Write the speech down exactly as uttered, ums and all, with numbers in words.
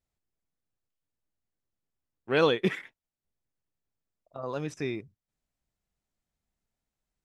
Really? Uh, let me see.